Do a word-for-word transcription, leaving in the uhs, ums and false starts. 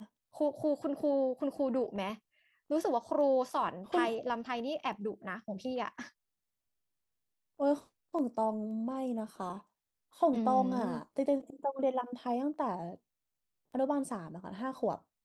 ครูครูคุณครูคุณครูดุไหมรู้สึกว่าครูสอนไทคุณยลำไทยนี่แอบดุนะของพี่อ่ะโอ้ยของตองไม่นะคะของอืตองอ่ะมจริงๆตองเรียนรำไทยตั้งแต่อนุบาลสามอะค่ะห้าขวบ